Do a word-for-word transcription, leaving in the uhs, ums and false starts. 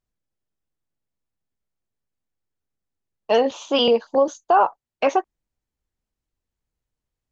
Eh, Sí, justo eso